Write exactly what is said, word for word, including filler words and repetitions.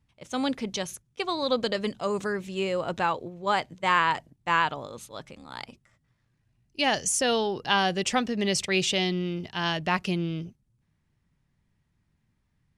If someone could just give a little bit of an overview about what that battle is looking like. Yeah, so uh, the Trump administration uh, back in